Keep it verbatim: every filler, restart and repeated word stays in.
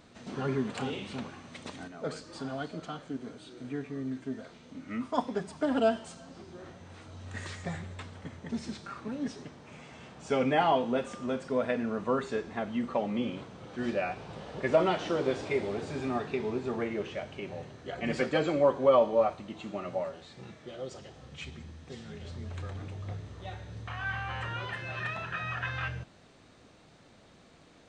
Now I hear you talking somewhere. I know. Oh, so now I can talk through this, and you're hearing me through that. Mm-hmm. Oh, that's badass. This is crazy. So now let's let's go ahead and reverse it and have you call me through that. Because I'm not sure of this cable. This isn't our cable. This is a Radio Shack cable. Yeah, and if it doesn't work well, we'll have to get you one of ours. Yeah, that was like a cheapy thing that I just needed for a rental car. Yeah.